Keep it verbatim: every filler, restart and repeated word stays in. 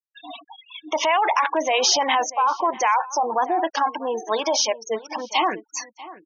The failed acquisition has sparked doubts on whether the company's leadership is content.